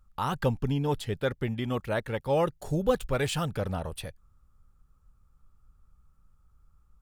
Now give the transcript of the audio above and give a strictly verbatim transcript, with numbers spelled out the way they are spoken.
આ કંપનીનો છેતરપિંડીનો track record ખૂબ જ પરેશાન કરનારો છે.